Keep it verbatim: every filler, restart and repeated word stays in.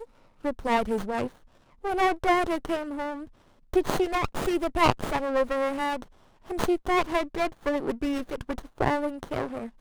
replied his wife. "When our daughter came home, did she not see the pack saddle over her head? And she thought how dreadful it would be if it were to fall and kill her.